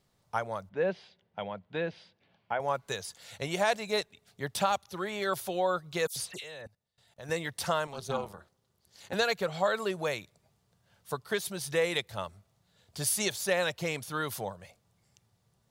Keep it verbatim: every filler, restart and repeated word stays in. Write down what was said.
I want this, I want this, I want this. And you had to get your top three or four gifts in, and then your time was over. And then I could hardly wait for Christmas Day to come to see if Santa came through for me.